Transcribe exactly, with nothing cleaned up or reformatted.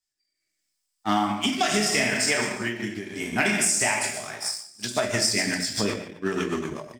Um, even by his standards, he had a really good game. Not even stats-wise, just by his standards, he played really, really well.